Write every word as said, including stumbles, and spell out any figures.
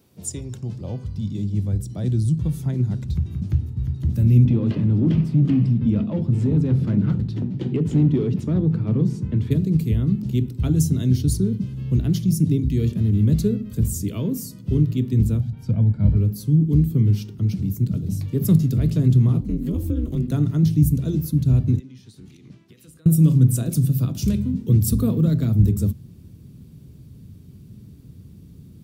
Zehen Knoblauch, die ihr jeweils beide super fein hackt. Dann nehmt ihr euch eine rote Zwiebel, die ihr auch sehr, sehr fein hackt. Jetzt nehmt ihr euch zwei Avocados, entfernt den Kern, gebt alles in eine Schüssel und anschließend nehmt ihr euch eine Limette, presst sie aus und gebt den Saft zur Avocado dazu und vermischt anschließend alles. Jetzt noch die drei kleinen Tomaten würfeln und dann anschließend alle Zutaten in die Schüssel geben. Jetzt das Ganze noch mit Salz und Pfeffer abschmecken und Zucker oder Agavendicksaft.